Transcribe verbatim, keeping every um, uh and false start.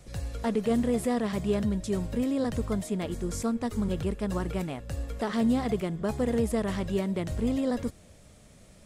Adegan Reza Rahadian mencium Prilly Latukonsina itu sontak menggegerkan warganet. Tak hanya adegan baper Reza Rahadian dan Prilly Latukonsina,